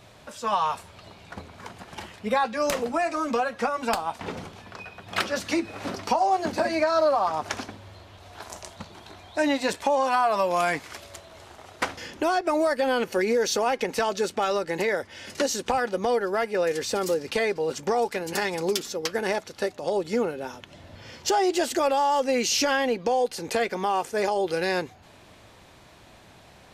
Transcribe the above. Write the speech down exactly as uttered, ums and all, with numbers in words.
It's off. You gotta do a little wiggling, but it comes off. Just keep pulling until you got it off. Then you just pull it out of the way. Now, I've been working on it for years, so I can tell just by looking here. This is part of the motor regulator assembly, the cable. It's broken and hanging loose, so we're going to have to take the whole unit out. So you just go to all these shiny bolts and take them off. They hold it in.